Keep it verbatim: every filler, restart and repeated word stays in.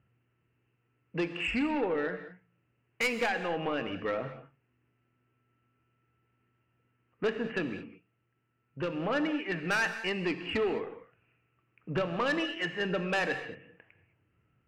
The Cure ain't got no money, bruh. Listen to me. The money is not in the cure. The money is in the medicine.